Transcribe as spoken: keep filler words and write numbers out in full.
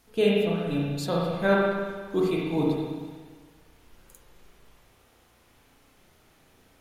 came for him, so he helped who he could.